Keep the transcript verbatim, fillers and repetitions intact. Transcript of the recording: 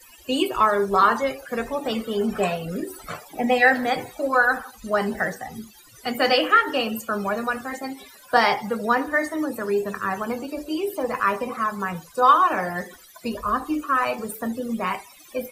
These are logic, critical thinking games, and they are meant for one person. And so they have games for more than one person, but the one person was the reason I wanted to get these, so that I could have my daughter be occupied with something that is